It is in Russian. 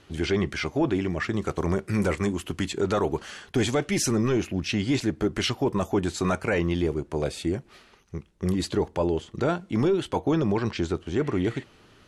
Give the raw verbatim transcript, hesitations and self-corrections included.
движения пешехода или машине, которой мы должны уступить дорогу. То есть в описанном мною случае, если пешеход находится на крайней левой полосе из трех полос, да, и мы спокойно можем через эту зебру ехать.